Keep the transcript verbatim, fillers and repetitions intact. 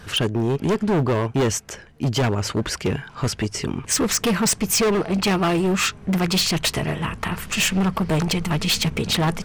Wszedni. Jak długo jest i działa Słupskie Hospicjum? Słupskie Hospicjum działa już dwadzieścia cztery lata. W przyszłym roku będzie dwadzieścia pięć lat.